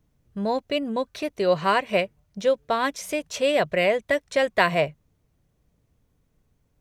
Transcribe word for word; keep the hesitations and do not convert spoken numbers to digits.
मोपिन मुख्य त्योहार है जो पाँच से छः अप्रैल तक चलता है।